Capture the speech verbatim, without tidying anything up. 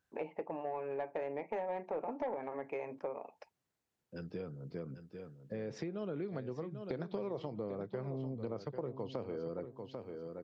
Este, como la academia quedaba en Toronto, bueno, me quedé en Toronto. Entiendo, entiendo, entiendo. entiendo. Eh, sí, no, Nelly, eh, yo sí, creo que no, tienes toda la razón, de verdad que es un, gracias por el consejo, de verdad, el consejo, de verdad.